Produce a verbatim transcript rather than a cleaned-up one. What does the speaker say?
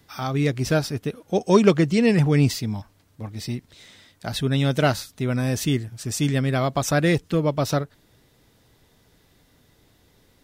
había quizás, este, hoy lo que tienen es buenísimo, porque si hace un año atrás te iban a decir, Cecilia, mira, va a pasar esto, va a pasar...